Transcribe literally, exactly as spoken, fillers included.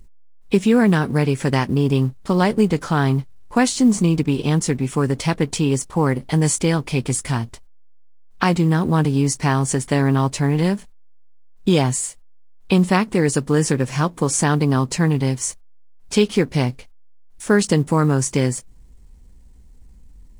If you are not ready for that meeting, politely decline. Questions need to be answered before the tepid tea is poured and the stale cake is cut. I do not want to use pals. Is there an alternative? Yes. In fact, there is a blizzard of helpful sounding alternatives. Take your pick. First and foremost is